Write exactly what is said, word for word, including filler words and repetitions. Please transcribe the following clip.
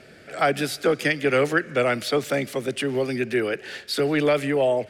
I just still can't get over it, but I'm so thankful that you're willing to do it. So we love you all.